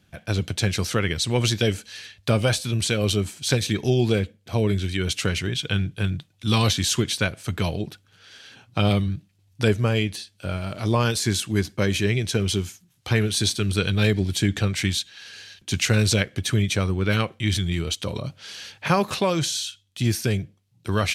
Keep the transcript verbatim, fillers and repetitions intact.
as a potential threat against them. Obviously, they've divested themselves of essentially all their holdings of U S Treasuries and, and largely switched that for gold. Um, they've made uh, alliances with Beijing in terms of payment systems that enable the two countries to transact between each other without using the U S dollar. How close do you think the Russian